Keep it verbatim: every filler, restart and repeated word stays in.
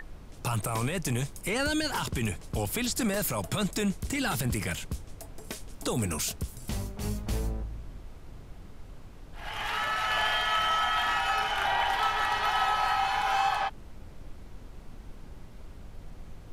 Panta á netinu eða með appinu og fylgstu með frá pöntun til afhendingar. Dominos.